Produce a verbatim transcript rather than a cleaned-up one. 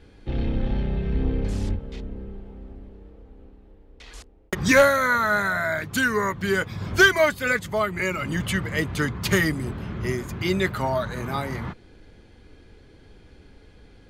Yeah, D-Up here, the most electrifying man on YouTube Entertainment is in the car, and I am